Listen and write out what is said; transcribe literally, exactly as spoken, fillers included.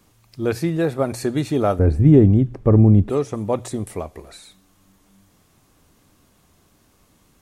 Les illes van ser vigilades dia i nit per monitors amb bots inflables.